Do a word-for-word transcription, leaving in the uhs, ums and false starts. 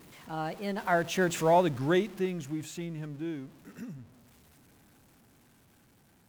uh, in our church for all the great things we've seen him do.